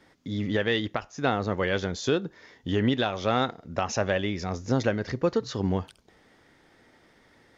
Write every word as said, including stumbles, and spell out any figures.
il, il, avait, il est parti dans un voyage dans le sud, il a mis de l'argent dans sa valise en se disant « je la mettrai pas toute sur moi ».